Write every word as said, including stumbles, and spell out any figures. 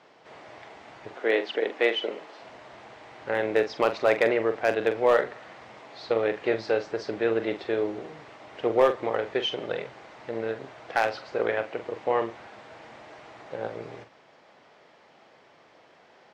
It creates great patience. And it's much like any repetitive work. So it gives us this ability to to work more efficiently in the tasks that we have to perform. Um,